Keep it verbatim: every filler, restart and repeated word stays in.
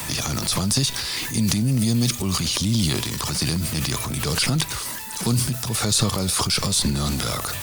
einundzwanzig, in denen wir mit Ulrich Lilie, dem Präsidenten der Diakonie Deutschland, und mit Professor Ralf Frisch aus Nürnberg